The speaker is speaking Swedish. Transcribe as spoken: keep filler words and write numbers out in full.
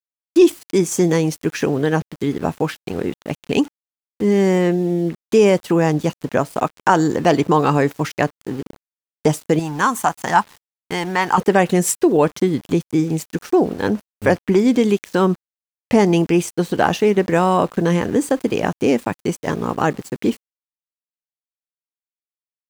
i sina instruktioner att bedriva forskning och utveckling. Det tror jag är en jättebra sak. All, väldigt många har ju forskat dessförinnan så att säga. Men att det verkligen står tydligt i instruktionen. För att blir det liksom penningbrist och sådär så är det bra att kunna hänvisa till det. Att det är faktiskt en av arbetsuppgifterna.